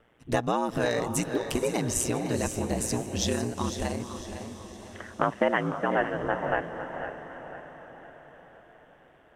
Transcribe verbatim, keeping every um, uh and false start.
D'abord, euh, dites-nous, quelle est la mission de la Fondation Jeunes en Tête? En fait, la mission de la Fondation